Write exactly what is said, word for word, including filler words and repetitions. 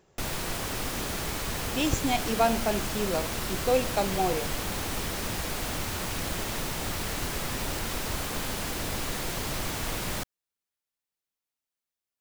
песня Иван Панфилов и только море.